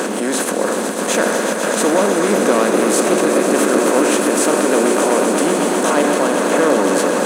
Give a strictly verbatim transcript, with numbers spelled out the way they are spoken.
used for. Sure. So what we've done is taken a different approach. It's something that we call deep pipeline parallelism.